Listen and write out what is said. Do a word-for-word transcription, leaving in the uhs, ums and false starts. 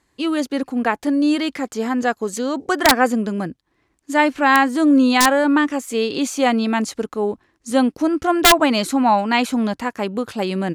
U S बिरखं गाथोननि रैखाथि हान्जाखौ जोबोद रागा जोंदोंमोन, जायफ्रा जोंनि आरो माखासे एसियानि मानसिफोरखौ जों खुनफ्रोम दावबायनाय समाव नायसंनो थाखाय बोख्लायोमोन!